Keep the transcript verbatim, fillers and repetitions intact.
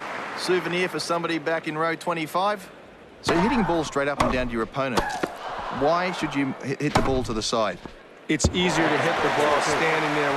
Souvenir for somebody back in row twenty-five. So you're hitting balls straight up and down to your opponent. Why should you hit the ball to the side? It's easier to hit the ball standing there